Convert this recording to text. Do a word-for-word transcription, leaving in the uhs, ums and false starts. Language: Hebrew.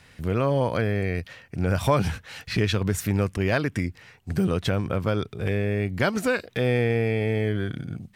ולא, אה, נכון שיש הרבה ספינות ריאליטי גדולות שם, אבל אה, גם זה אה,